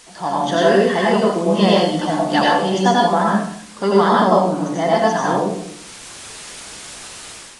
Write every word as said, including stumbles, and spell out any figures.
糖嘴喺肉館嘅兒童遊戲室玩，佢玩到唔捨得走。